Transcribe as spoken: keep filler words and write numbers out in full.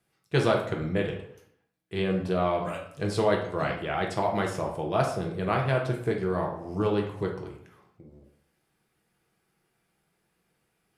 because I've committed. And uh, right. and so I, right, yeah, I taught myself a lesson, and I had to figure out really quickly